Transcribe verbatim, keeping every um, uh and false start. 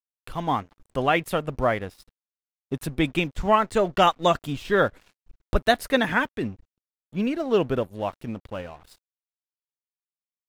Come on. The lights are the brightest. It's a big game. Toronto got lucky, sure. But that's going to happen. You need a little bit of luck in the playoffs.